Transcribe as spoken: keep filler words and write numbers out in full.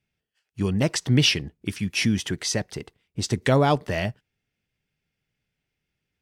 Your next mission, if you choose to accept it, is to go out there